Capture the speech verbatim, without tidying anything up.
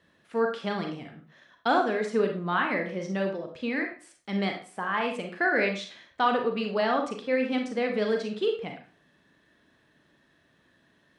for killing him. Others who admired his noble appearance, immense size, and courage thought it would be well to carry him to their village and keep him.